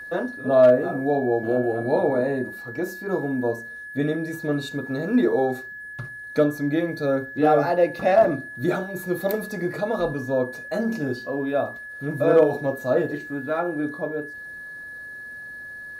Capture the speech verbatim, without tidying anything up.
Nein, wow, wow, wow, wow, wow, ey, du vergisst wiederum was. Wir nehmen diesmal nicht mit dem Handy auf. Ganz im Gegenteil. Wir ja. haben eine Cam. Wir haben uns eine vernünftige Kamera besorgt. Endlich. Oh ja. Wurde äh, auch mal Zeit. Ich würde sagen, wir kommen jetzt